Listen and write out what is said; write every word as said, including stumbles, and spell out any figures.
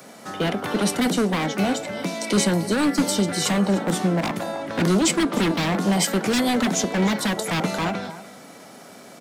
Pierre, który stracił ważność w tysiąc dziewięćset sześćdziesiątym ósmym roku. Podjęliśmy próbę naświetlenia go przy pomocy otworka